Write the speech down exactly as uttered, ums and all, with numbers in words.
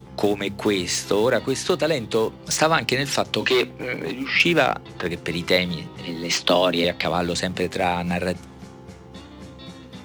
come questo. Ora, questo talento stava anche nel fatto che eh, riusciva, perché per i temi e le storie a cavallo sempre tra narrativa